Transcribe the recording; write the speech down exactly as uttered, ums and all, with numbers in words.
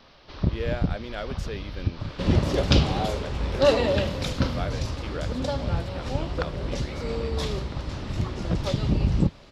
Yeah, I mean, I would say even stuff five, I think. five, I think T-Rex was one that's kind of jumped out to me recently.